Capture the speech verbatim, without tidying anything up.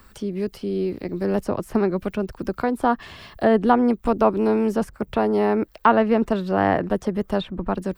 Beauty jakby lecą od samego początku do końca. Dla mnie podobnym zaskoczeniem, ale wiem też, że dla ciebie też, bo bardzo